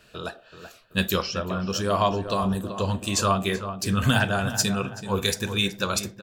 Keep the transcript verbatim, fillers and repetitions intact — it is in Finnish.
Että jos sellainen tosiaan halutaan niin tuohon kisaankin, että siinä nähdään, että siinä on oikeasti riittävästi